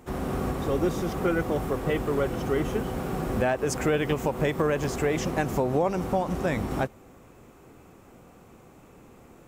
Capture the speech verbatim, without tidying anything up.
So this is critical for paper registration? That is critical for paper registration and for one important thing. I